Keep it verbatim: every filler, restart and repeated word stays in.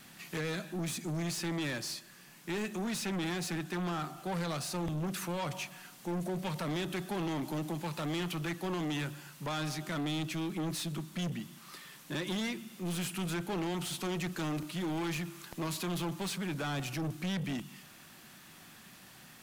é, o, o I C M S. E, o I C M S ele tem uma correlação muito forte com o comportamento econômico, com o comportamento da economia, basicamente o índice do P I B. É, e os estudos econômicos estão indicando que hoje nós temos uma possibilidade de um P I B